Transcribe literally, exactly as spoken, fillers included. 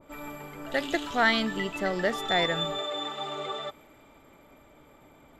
Check the client detail list item.